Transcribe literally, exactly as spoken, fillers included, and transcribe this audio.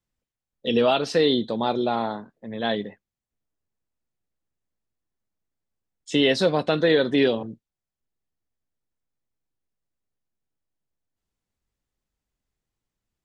elevarse y tomarla en el aire. Sí, eso es bastante divertido.